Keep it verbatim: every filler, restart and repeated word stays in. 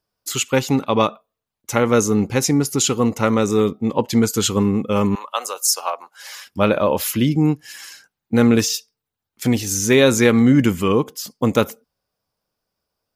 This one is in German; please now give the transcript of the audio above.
zu sprechen, aber teilweise einen pessimistischeren, teilweise einen optimistischeren ähm, Ansatz zu haben, weil er auf Fliegen nämlich, finde ich, sehr, sehr müde wirkt und das